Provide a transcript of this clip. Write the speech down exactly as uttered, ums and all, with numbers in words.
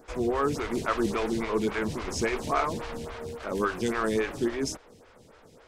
fours in every building loaded in from the save file that were generated previously.